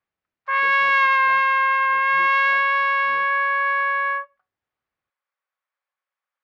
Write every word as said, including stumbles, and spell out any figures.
Deshalb ist das, was hier gerade passiert,